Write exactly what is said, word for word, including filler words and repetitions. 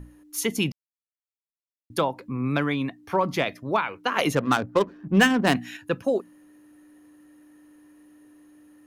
City Dock Marine Project. Wow, that is a mouthful. Now then, the port